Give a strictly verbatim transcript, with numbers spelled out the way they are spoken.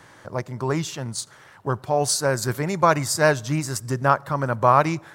Like in Galatians, where Paul says, if anybody says Jesus did not come in a body,